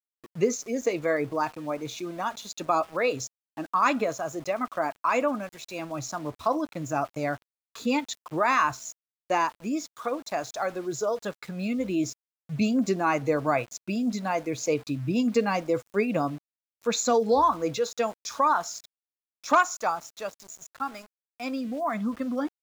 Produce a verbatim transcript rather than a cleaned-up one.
this is a very black and white issue, and not just about race. And I guess as a Democrat, I don't understand why some Republicans out there can't grasp that these protests are the result of communities being denied their rights, being denied their safety, being denied their freedom for so long. They just don't trust, trust us, justice is coming anymore. And who can blame